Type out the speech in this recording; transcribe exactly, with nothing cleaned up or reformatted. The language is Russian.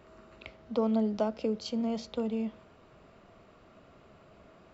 дональд дак и утиные истории